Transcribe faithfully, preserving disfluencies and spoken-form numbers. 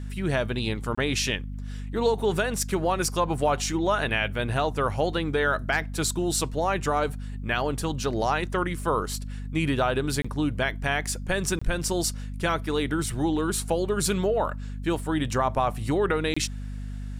if you have any information. Your local events: Kiwanis Club of Wauchula and Advent Health are holding their back-to-school supply drive now until July thirty-first. Needed items include backpacks, pens and pencils, calculators, rulers, folders, and more. Feel free to drop off your donation